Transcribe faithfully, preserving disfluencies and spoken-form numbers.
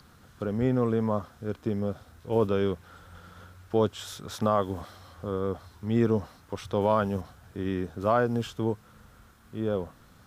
preminulima jer time odaju počast, snagu e, miru, poštovanju i zajedništvu. I evo,